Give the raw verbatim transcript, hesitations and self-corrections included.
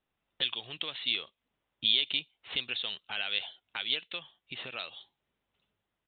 El conjunto vacío y X siempre son a la vez abiertos y cerrados.